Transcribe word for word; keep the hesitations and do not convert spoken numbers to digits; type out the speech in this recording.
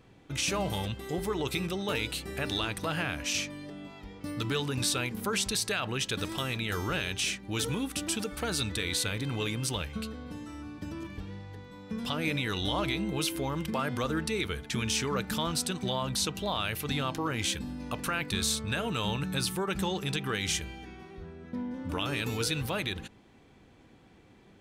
show home overlooking the lake at Lac La Hache. The building site first established at the Pioneer Ranch was moved to the present-day site in Williams Lake. Pioneer Logging was formed by Brother David to ensure a constant log supply for the operation, a practice now known as vertical integration. Brian was invited